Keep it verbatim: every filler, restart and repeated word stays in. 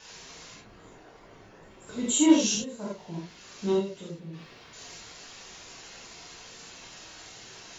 Включи жихарку на ютубе.